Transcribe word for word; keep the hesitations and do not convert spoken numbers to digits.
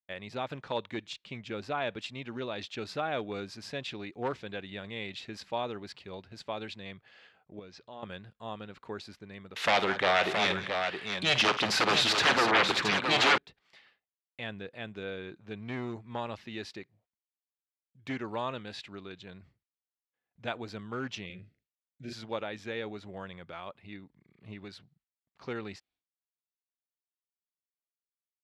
And he's often called Good King Josiah, but you need to realize Josiah was essentially orphaned at a young age. His father was killed. His father's name was Ammon. Ammon, of course, is the name of the father god in, god in Egypt. And so there's this tug of war between Egypt and the and the the new monotheistic Deuteronomist religion that was emerging. This is what Isaiah was warning about. He he was clearly